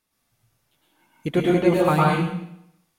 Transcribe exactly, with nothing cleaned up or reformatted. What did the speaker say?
It would be fine.